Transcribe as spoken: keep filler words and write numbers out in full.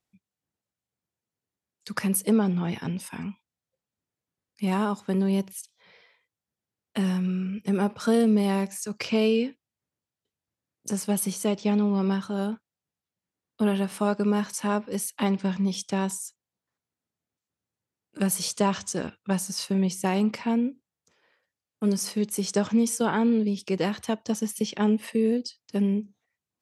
Du kannst immer neu anfangen. Ja, auch wenn du jetzt, ähm, im April merkst: „Okay, das, was ich seit Januar mache oder davor gemacht habe, ist einfach nicht das, was ich dachte, was es für mich sein kann. Und es fühlt sich doch nicht so an, wie ich gedacht habe, dass es sich anfühlt.“ Dann